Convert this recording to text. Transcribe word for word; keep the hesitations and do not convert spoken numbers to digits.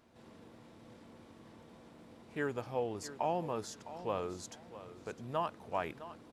Here the hole is almost closed, but not quite.